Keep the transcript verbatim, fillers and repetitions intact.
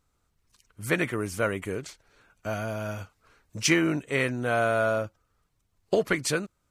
Vinegar is very good. Uh, June in uh, Orpington.